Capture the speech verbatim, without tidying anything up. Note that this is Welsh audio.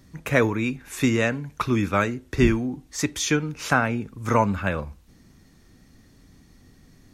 cewri, ffien, clwyfau, piw, sipsiwn, llai, fronhaul.